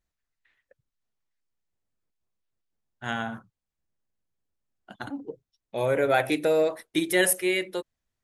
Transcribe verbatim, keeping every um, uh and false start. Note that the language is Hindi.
हाँ हाँ। और बाकी तो टीचर्स के तो